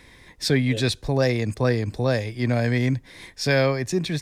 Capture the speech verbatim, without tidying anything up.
So you yeah. just play and play and play, you know what I mean? So it's interesting.